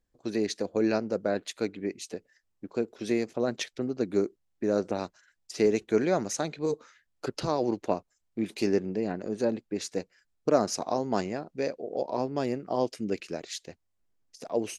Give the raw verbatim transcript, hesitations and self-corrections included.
kuzey işte Hollanda, Belçika gibi işte yukarı kuzeye falan çıktığında da gö- biraz daha seyrek görülüyor ama sanki bu kıta Avrupa ülkelerinde yani özellikle işte Fransa, Almanya ve o, o Almanya'nın altındakiler işte. İşte Avust